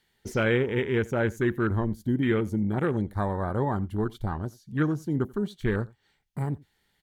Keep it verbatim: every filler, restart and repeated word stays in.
A S I Safer at Home Studios in Nederland, Colorado. I'm George Thomas. You're listening to First Chair, and